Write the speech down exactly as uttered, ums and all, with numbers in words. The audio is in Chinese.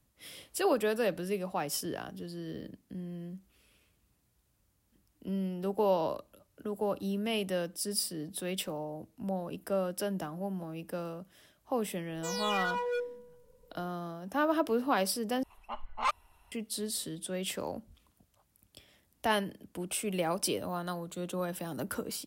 其实我觉得这也不是一个坏事啊，就是嗯嗯，如果如果一昧的支持追求某一个政党或某一个候选人的话，呃，他他不是坏事，但是去支持追求，但不去了解的话，那我觉得就会非常的可惜。